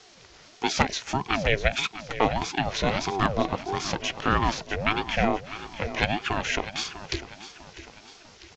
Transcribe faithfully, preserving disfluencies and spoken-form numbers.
Besides food and beverage, Bowers also is a member of research areas in manicure and pedicure shops.